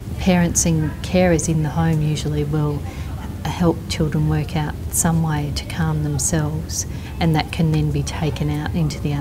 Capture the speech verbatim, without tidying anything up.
Parents and carers in the home usually will help children work out some way to calm themselves, and that can then be taken out into the